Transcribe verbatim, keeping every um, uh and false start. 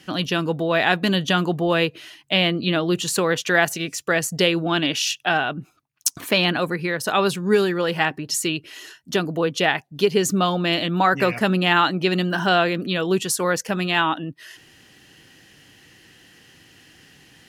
Definitely Jungle Boy. I've been a Jungle Boy and, you know, Luchasaurus, Jurassic Express, day one-ish um, fan over here. So I was really, really happy to see Jungle Boy Jack get his moment and Marco yeah. coming out and giving him the hug and, you know, Luchasaurus coming out and